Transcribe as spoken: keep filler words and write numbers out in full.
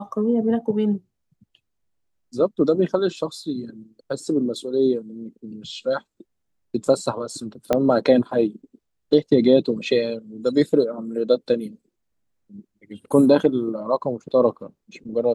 قوية بينك وبينه. بالظبط، وده بيخلي الشخص يعني يحس بالمسؤولية، إنك مش رايح تتفسح بس، أنت بتتعامل مع كائن حي ليه احتياجات ومشاعر، وده بيفرق عن رياضات تانية. بتكون داخل علاقة مشتركة مش مجرد